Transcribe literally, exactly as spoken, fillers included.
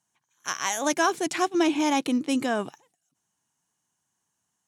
I, like off the top of my head, I can think of